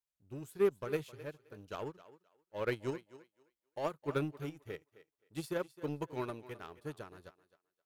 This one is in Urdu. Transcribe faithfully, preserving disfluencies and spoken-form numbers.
دوسرے بڑے شہر تنجاور، اورئیور اور کڈنتھئی تھے، جسے اب کمبکونم کے نام سے جانا جاتا ہے۔